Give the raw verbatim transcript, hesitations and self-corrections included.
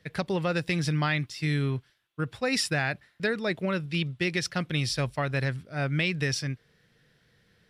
a couple of other things in mind to replace that. They're like one of the biggest companies so far that have uh, made this. And